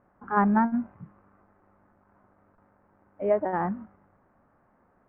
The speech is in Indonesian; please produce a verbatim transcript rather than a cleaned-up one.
makanan, iya kan?